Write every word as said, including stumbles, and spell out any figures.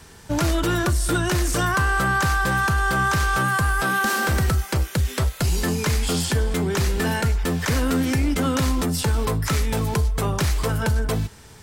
我的存在，一生未来可以都交给我保管。